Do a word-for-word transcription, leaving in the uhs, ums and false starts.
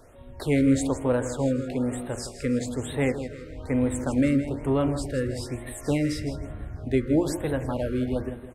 que nuestro corazón, que, nuestras, que nuestro ser, que nuestra mente, toda nuestra existencia deguste las maravillas de Dios.